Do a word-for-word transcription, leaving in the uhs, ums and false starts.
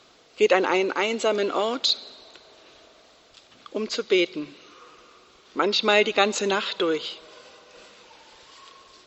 geht an einen einsamen Ort, um zu beten, manchmal die ganze Nacht durch.